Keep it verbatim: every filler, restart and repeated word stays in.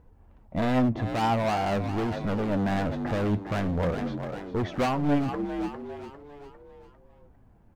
and to finalize recently announced trade frameworks. We strongly